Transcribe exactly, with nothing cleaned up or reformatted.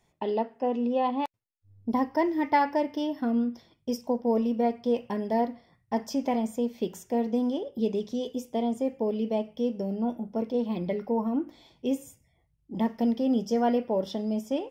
अलग कर लिया है। ढक्कन हटा करके हम इसको पॉली बैग के अंदर अच्छी तरह से फिक्स कर देंगे। ये देखिए इस तरह से पॉली बैग के दोनों ऊपर के हैंडल को हम इस ढक्कन के नीचे वाले पोर्शन में से